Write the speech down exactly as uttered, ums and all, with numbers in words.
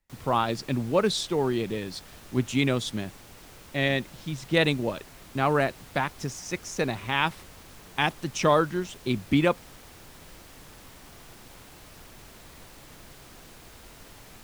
prize, and what a story it is with Geno Smith. And he's getting what? Now we're at back to six and a half at the Chargers, a beat up